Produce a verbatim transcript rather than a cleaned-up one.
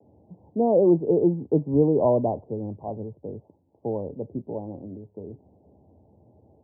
No, it was, it was, it's really all about creating a positive space for the people in the industry.